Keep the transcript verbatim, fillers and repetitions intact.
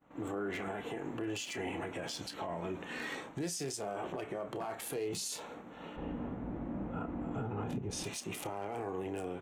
version. I can't British Dream, I guess it's called. And this is a like a blackface. Uh, I don't know. I think it's sixty-five. I don't really know